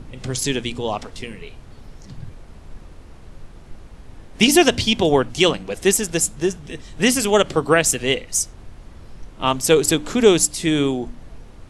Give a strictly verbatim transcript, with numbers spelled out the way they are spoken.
in pursuit of equal opportunity. These are the people we're dealing with. This is this this this is what a progressive is. Um, so so kudos to